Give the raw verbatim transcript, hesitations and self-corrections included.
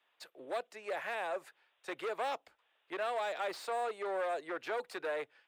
What do you have to give up? You know, I, I saw your uh, your joke today.